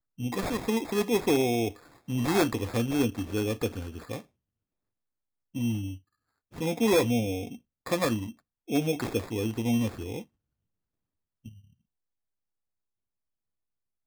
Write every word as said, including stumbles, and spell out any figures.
昔はそれ、それこそ、にじゅうえんとかさんじゅうえんっていう時代があったじゃないですか。うん。その頃はもう、かなり大儲けした人がいると思いますよ。